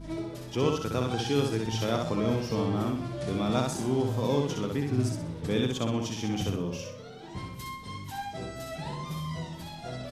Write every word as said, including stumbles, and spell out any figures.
ג'ורג' כתב את השיר הזה כשהיה חולה ומשועמם במהלך סיבוב הופעות של הביטלס ב-אלף תשע מאות שישים ושלוש.